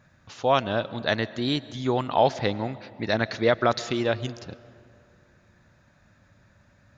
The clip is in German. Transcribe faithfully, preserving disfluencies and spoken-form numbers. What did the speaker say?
vorne und eine D-Dion-Aufhängung mit einer Querblattfeder hinten.